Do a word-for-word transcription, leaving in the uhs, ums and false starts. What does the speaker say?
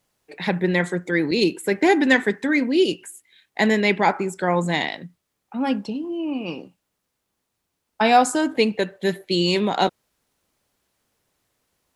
had been there for three weeks. Like they had been there for three weeks. And then they brought these girls in. I'm like, dang. I also think that the theme of